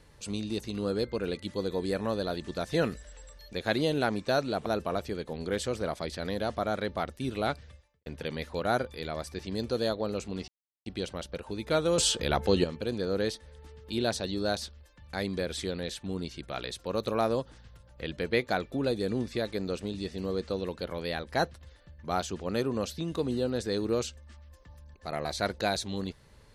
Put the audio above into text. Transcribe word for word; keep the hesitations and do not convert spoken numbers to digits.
dos mil diecinueve por el equipo de gobierno de la Diputación. Dejaría en la mitad la plaza al Palacio de Congresos de la Faisanera para repartirla entre mejorar el abastecimiento de agua en los municipios más perjudicados, el apoyo a emprendedores y las ayudas a inversiones municipales. Por otro lado, el P P calcula y denuncia que en dos mil diecinueve todo lo que rodea al C A T va a suponer unos cinco millones de euros para las arcas municipales.